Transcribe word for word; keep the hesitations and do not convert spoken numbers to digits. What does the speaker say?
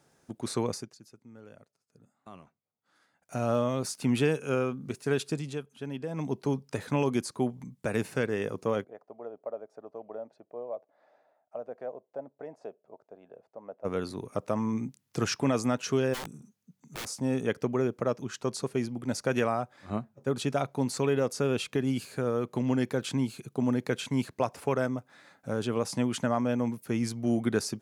Buku jsou asi třicet miliard. Teda. Ano. Uh, s tím, že uh, bych chtěl ještě říct, že, že nejde jenom o tu technologickou periferii, o to, jak, jak to bude vypadat, jak se do toho budeme připojovat, ale také o ten princip, o který jde v tom metaverzu. A tam trošku naznačuje vlastně, jak to bude vypadat už to, co Facebook dneska dělá. Aha. A to je určitá konsolidace veškerých komunikačních, komunikačních platform, že vlastně už nemáme jenom Facebook, kde si